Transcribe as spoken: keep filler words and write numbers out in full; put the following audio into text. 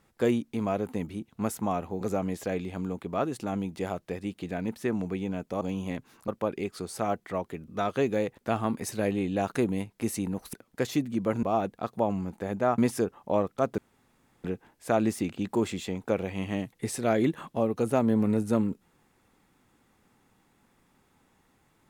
कई इमारतें भी मस्मार हो। गजा में इसराइली हमलों के बाद इस्लामिक जिहाद तहरीक की जानिब से मुबैना तौर गई हैं और पर एक सौ साठ रॉकेट दागे गए। ताहम इसराइली इलाके में किसी नुक्सान कशीदगी बढ़ने बाद अक़वाम मुत्तहिदा, मिस्र और कतर सालिसी की कोशिशें कर रहे हैं। इसराइल और गजा में मुनज़्ज़म